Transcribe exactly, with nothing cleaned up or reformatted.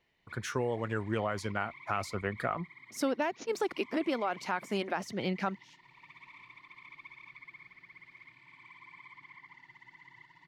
control when you're realizing that passive income. So that seems like it could be a lot of tax on the investment income.